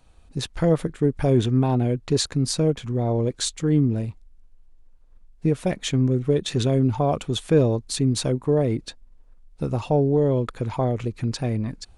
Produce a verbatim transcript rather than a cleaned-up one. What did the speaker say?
This perfect repose of manner disconcerted Raoul extremely. The affection with which his own heart was filled seemed so great that the whole world could hardly contain it.